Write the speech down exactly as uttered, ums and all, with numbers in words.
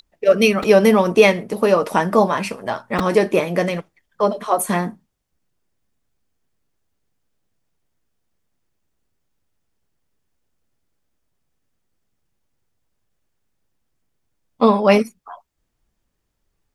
有那种有那种店会有团购嘛什么的，然后就点一个那种购的套餐。嗯，我也。